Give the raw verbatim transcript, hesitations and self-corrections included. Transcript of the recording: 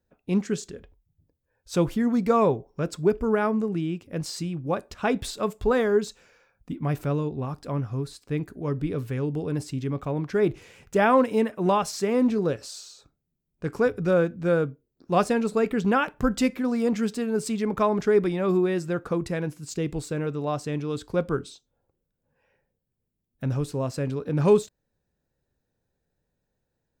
interested. So here we go. Let's whip around the league and see what types of players the, my fellow Locked On hosts think would be available in a C J McCollum trade. Down in Los Angeles, the clip, the the Los Angeles Lakers not particularly interested in a C J McCollum trade, but you know who is? Their co-tenants, the Staples Center, the Los Angeles Clippers, and the host of Los Angeles and the host.